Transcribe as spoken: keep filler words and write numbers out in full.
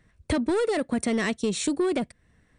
ta bodar Kwatano ake shigo da